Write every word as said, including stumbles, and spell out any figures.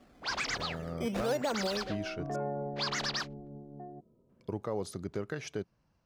Идной домой. Пишет. Руководство ГТРК считает